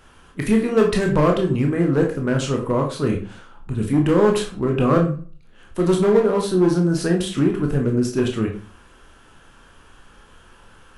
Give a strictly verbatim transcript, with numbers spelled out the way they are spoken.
If you can lick Ted Bonton, you may lick the Master of Groxley, but if you don't, we're done. For there's no one else who is in the same street with him in this district.